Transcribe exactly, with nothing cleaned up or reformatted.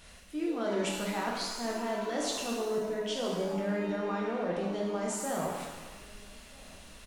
Few mothers, perhaps, have had less trouble with their children during their minority than myself.